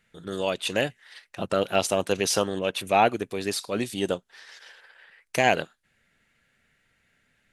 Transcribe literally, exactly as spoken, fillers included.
no lote, né? Ela tá- Elas estavam atravessando um lote vago depois da escola e viram. Cara,